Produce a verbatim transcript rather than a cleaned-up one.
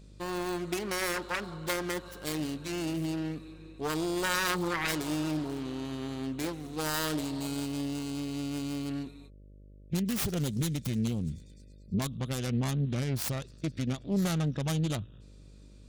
بما قدمت أيديهم والله عليم بالظالمين. Hindi sila nagbibitin yun magpakailanman dahil sa ipinauna ng kamay nila.